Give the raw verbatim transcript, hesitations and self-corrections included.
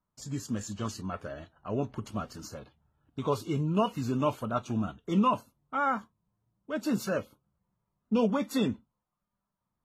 see this Mercy Johnson matter, eh? I won't put mouth inside. Because enough is enough for that woman. Enough. Ah, waiting, self. No, waiting.